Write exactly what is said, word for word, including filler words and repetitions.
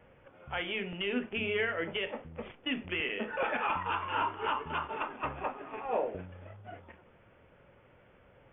Are you new here or just stupid? Oh.